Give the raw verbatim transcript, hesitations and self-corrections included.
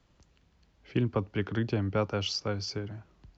фильм под прикрытием пятая шестая серия